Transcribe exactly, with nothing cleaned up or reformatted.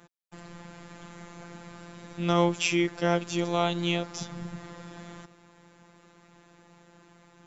Научи, как дела нет.